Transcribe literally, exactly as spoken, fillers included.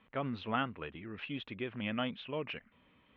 Gunn's landlady refused to give me a night's lodging.